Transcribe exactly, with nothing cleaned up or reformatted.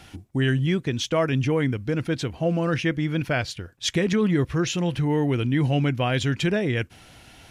where you can start enjoying the benefits of homeownership even faster. Schedule your personal tour with a new home advisor today at